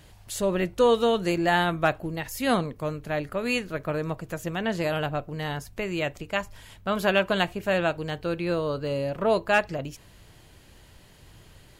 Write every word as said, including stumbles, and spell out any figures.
sobre todo de la vacunación contra el COVID. Recordemos que esta semana llegaron las vacunas pediátricas. Vamos a hablar con la jefa del vacunatorio de Roca, Clarice.